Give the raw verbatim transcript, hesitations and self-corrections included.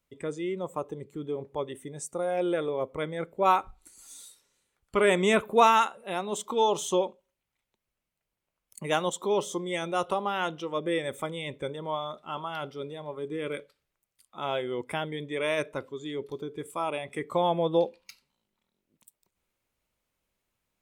casino, fatemi chiudere un po' di finestrelle. Allora, Premier qua, Premier qua, l'anno scorso, l'anno scorso mi è andato a maggio, va bene, fa niente, andiamo a, a maggio, andiamo a vedere, ah, io cambio in diretta così lo potete fare anche comodo.